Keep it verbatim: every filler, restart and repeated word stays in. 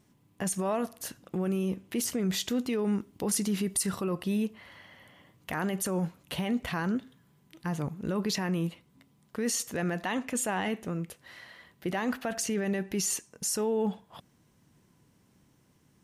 Ein Wort, das ich bis zu meinem Studium positive Psychologie gar nicht so kennt habe. Also logisch habe ich gewusst, wenn man Danke sagt, und bin dankbar gewesen, wenn etwas so